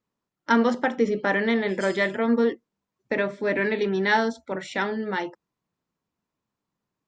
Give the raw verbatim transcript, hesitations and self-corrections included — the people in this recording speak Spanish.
Ambos participaron en el Royal Rumble pero fueron eliminados por Shawn Michaels.